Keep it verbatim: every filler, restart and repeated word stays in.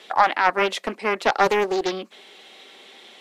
on average compared to other leading